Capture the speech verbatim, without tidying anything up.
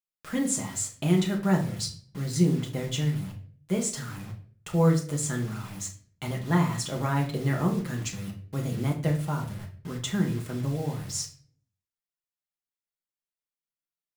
Princess and her brothers resumed their journey, this time towards the sunrise, and at last arrived in their own country, where they met their father, returning from the wars.